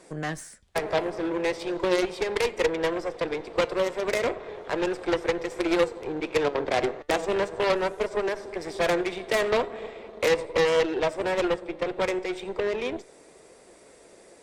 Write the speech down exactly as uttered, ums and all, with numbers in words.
Unas. Arrancamos el lunes cinco de diciembre y terminamos hasta el veinticuatro de febrero, a menos que los frentes fríos indiquen lo contrario. Las zonas con más personas que se estarán visitando es eh, la zona del Hospital cuarenta y cinco del I M S S,